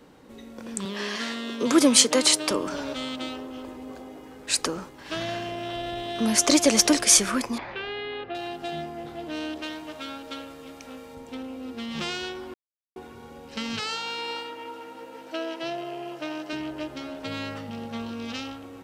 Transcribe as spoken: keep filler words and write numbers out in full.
Будем считать, что... Что... Мы встретились только сегодня.